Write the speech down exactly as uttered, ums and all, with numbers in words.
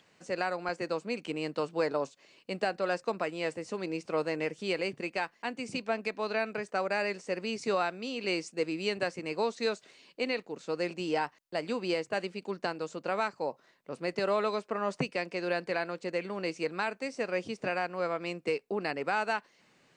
cancelaron más de dos mil quinientos vuelos. En tanto, las compañías de suministro de energía eléctrica anticipan que podrán restaurar el servicio a miles de viviendas y negocios en el curso del día. La lluvia está dificultando su trabajo. Los meteorólogos pronostican que durante la noche del lunes y el martes se registrará nuevamente una nevada